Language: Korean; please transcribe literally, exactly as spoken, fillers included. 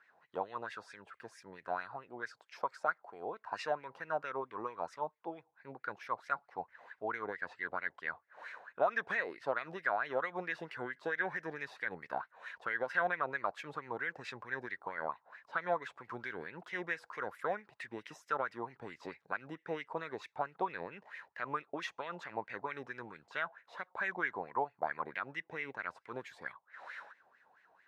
영원하셨으면 좋겠습니다. 한국에서도 추억 쌓고 다시 한번 캐나다로 놀러가서 또 행복한 추억 쌓고 오래오래 가시길 바랄게요. 람디페이, 저 람디가 여러분 대신 결제를 해드리는 시간입니다. 저희가 세원에 맞는 맞춤 선물을 대신 보내드릴 거예요. 참여하고 싶은 분들은 케이비에스 쿨 에프엠, 비투비의 키스더 라디오 홈페이지 람디페이 코너 게시판 또는 단문 오십 원, 장문 백 원이 드는 문자 샵 팔구일공으로 말머리 람디페이 달아서 보내주세요.